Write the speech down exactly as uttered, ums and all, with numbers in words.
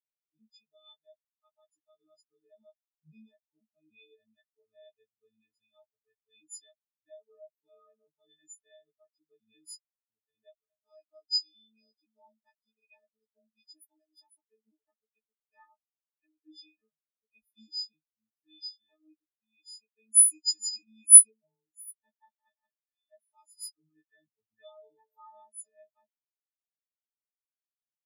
Intimada, a participar do nosso programa minha companheira, minha colega de Bolinas em alta frequência, Débora Plano, Polinestério, Partiu Bolinas. Oi, Coutinho, que bom estar aqui, obrigada pelo convite. Respondendo já essa pergunta, por que Portugal é muito giro, porque é triste, muito triste, é muito triste, tem sítios giríssimos. É fácil se comunicar em Portugal, é fácil, é fácil.